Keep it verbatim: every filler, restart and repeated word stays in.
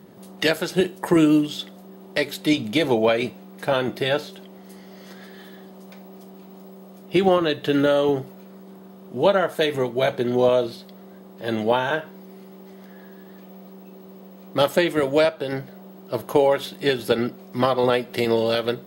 Deficit Cruise X D giveaway contest. He wanted to know what our favorite weapon was and why. My favorite weapon, of course, is the Model nineteen eleven.